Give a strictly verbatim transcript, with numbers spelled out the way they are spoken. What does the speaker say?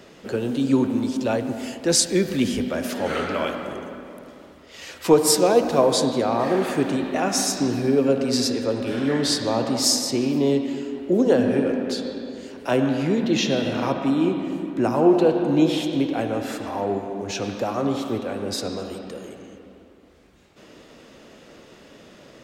können die Juden nicht leiden, das Übliche bei frommen Leuten. Vor zweitausend Jahren für die ersten Hörer dieses Evangeliums war die Szene unerhört. Ein jüdischer Rabbi plaudert nicht mit einer Frau und schon gar nicht mit einer Samariterin.